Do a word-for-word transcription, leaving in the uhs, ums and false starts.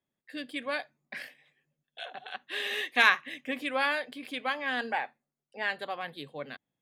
คือคิดว่า ค่ะ คือคิดว่า คิด คิดว่างานแบบ งานจะประมาณกี่คนอะ?